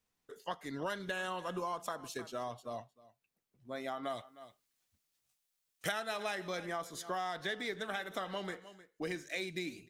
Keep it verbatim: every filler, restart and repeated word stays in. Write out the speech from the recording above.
fucking rundowns. I do all type of shit, y'all. So letting y'all know. Pound that like button, y'all. Subscribe. J B has never had a time moment with his A D.